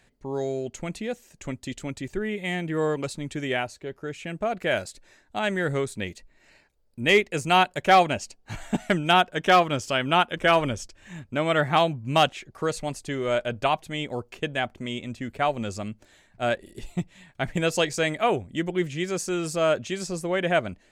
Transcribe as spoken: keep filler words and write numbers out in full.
April twentieth, twenty twenty-three, and you're listening to the Ask a Christian podcast. I'm your host, Nate. Nate is not a Calvinist. I'm not a Calvinist. I'm not a Calvinist. No matter how much Chris wants to uh, adopt me or kidnap me into Calvinism, uh, I mean, that's like saying, oh, you believe Jesus is uh, Jesus is the way to heaven.